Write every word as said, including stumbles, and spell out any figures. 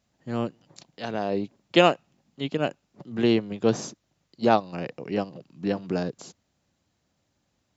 you know, ya lah, you cannot you cannot blame because young right young young bloods.